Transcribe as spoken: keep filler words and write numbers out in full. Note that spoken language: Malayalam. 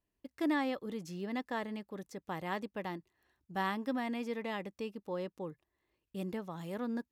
മിടുക്കനായ ഒരു ജീവനക്കാരനെക്കുറിച്ച് പരാതിപ്പെടാൻ ബാങ്ക് മാനേജരുടെ അടുത്തേക്ക് പോയപ്പോൾ എൻറെ വയറൊന്ന്